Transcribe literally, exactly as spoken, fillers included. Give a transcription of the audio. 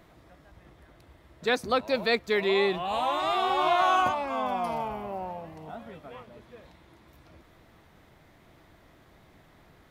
Just look to Victor, dude. Oh!